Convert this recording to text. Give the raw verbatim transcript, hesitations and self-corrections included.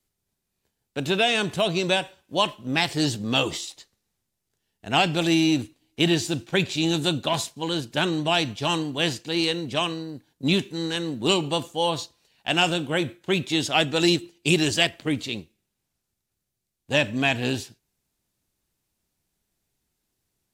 But today I'm talking about what matters most. And I believe it is the preaching of the gospel as done by John Wesley and John Newton and Wilberforce and other great preachers. I believe it is that preaching that matters